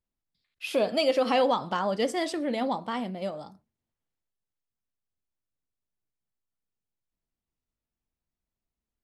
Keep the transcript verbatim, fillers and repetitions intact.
是那个时候还有网吧，我觉得现在是不是连网吧也没有了？